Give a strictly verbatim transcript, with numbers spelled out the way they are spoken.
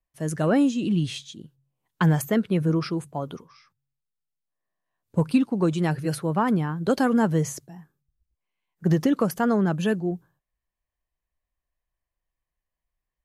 z gałęzi i liści, a następnie wyruszył w podróż. Po kilku godzinach wiosłowania dotarł na wyspę. Gdy tylko stanął na brzegu,